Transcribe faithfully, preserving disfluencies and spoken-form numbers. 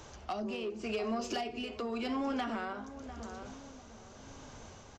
Okay, sige, most likely to. Yun muna ha.